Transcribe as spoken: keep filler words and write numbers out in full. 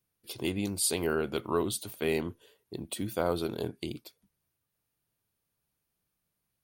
A Canadian singer that rose to fame in two thousand eight.